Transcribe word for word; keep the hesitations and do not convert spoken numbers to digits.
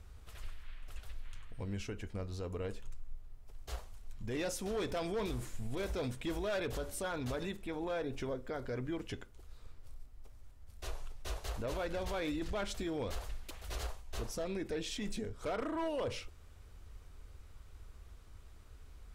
О, мешочек надо забрать. Да я свой, там вон в этом, в кевларе, пацан, вали в кевларе, чувака, карбюрчик. Давай, давай, ебашьте его. Пацаны, тащите. Хорош!